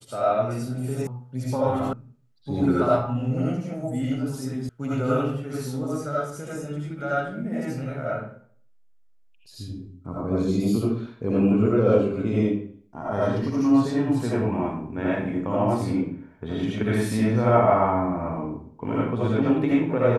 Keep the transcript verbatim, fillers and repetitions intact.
sabe? Isso me fez, principalmente por eu estar muito envolvido, assim, cuidando de pessoas, e estar esquecendo de cuidar de mim mesmo, né, cara? Sim, rapaz, isso é muito verdade, porque a, a gente continua sendo um ser humano, né? Então, assim, a gente precisa, ah, como é que eu posso dizer, ter um tempo para